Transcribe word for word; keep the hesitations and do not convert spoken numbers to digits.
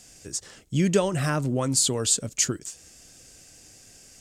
You don't have one source of truth.